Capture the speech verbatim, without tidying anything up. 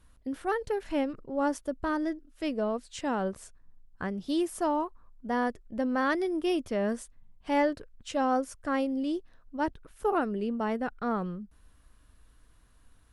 In front of him was the pallid figure of Charles, and he saw that the man in gaiters held Charles kindly but firmly by the arm.